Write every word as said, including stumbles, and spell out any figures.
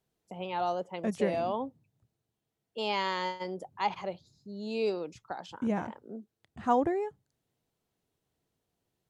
to hang out all the time a too. Dream. And I had a huge crush on yeah. him. How old are you?